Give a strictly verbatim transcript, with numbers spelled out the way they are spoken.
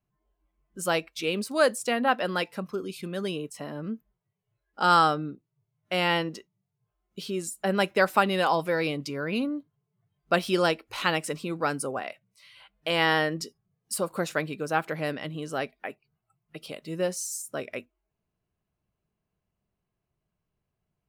is like, James Woods, stand up, and like completely humiliates him. Um, and he's, and like they're finding it all very endearing, but he like panics and he runs away. And so of course Frankie goes after him, and he's like, I, I can't do this. Like I,